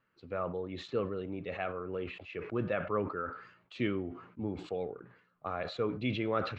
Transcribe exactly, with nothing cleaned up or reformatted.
it's available, you still really need to have a relationship with that broker to move forward. Uh, so D J, you want to touch